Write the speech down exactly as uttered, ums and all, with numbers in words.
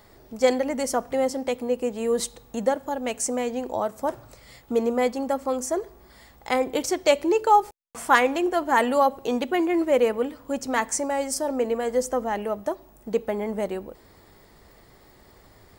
Generally, this optimization technique is used either for maximizing or for minimizing the function, and it is a technique of finding the value of independent variable which maximizes or minimizes the value of the dependent variable.